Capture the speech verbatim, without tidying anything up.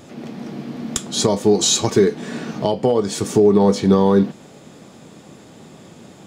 So I thought, sod it, I'll buy this for four ninety-nine.